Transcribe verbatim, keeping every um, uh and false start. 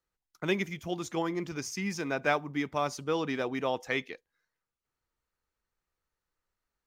I think if you told us going into the season that that would be a possibility, that we'd all take it.